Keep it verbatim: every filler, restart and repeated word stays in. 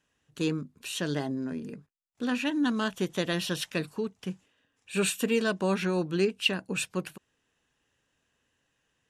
Тим вселенної. Блаженна мати Тереза з Калькутти зустріла Боже обличчя у спотворенні.